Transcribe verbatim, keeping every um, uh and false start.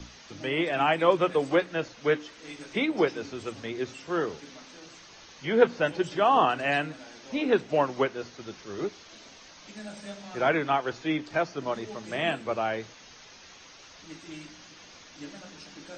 to me, and I know that the witness which he witnesses of me is true. You have sent to John, and he has borne witness to the truth. Yet I do not receive testimony from man, but I